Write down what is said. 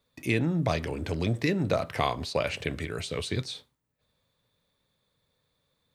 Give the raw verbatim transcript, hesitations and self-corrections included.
in by going to linkedin dot com slash Tim Peter Associates.